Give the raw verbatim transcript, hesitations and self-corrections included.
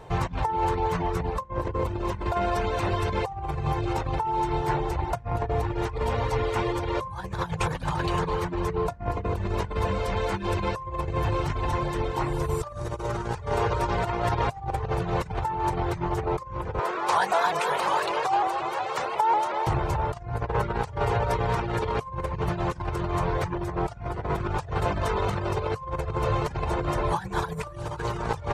one hundred